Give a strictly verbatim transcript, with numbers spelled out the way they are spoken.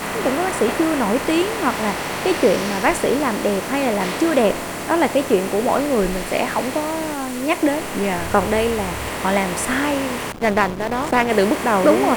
Những cái bác sĩ chưa nổi tiếng, hoặc là cái chuyện mà bác sĩ làm đẹp hay là làm chưa đẹp, đó là cái chuyện của mỗi người, mình sẽ không có nhắc đến. Yeah. Còn đây là họ làm sai rành rành đó đó, sai ngay từ bước đầu. Đúng rồi.